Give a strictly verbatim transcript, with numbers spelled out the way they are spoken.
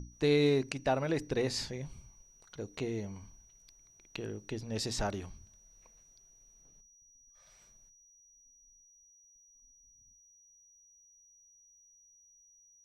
de quitarme el estrés, ¿sí? Creo que, creo que es necesario.